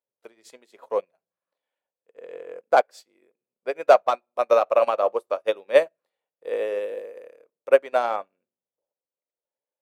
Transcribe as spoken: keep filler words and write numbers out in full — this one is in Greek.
τρία και μισό χρόνια. Ε, εντάξει, δεν είναι τα πάντα, πάντα τα πράγματα όπως τα θέλουμε. Ε, πρέπει να,